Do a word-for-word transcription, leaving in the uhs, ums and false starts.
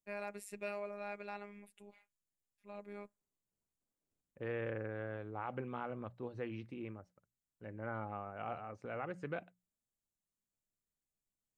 لا ألعاب السباق ولا ألعاب العالم المفتوح في العربيات. آه، العاب المعالم مفتوح زي جي تي اي مثلا. لان انا اصل العاب السباق